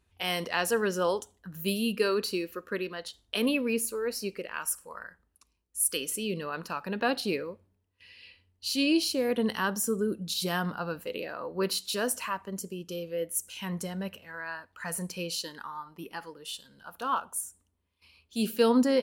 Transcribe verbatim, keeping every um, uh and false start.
and as a result, the go-to for pretty much any resource you could ask for. Stacy, you know I'm talking about you. She shared an absolute gem of a video, which just happened to be David's pandemic-era presentation on the evolution of dogs. He filmed it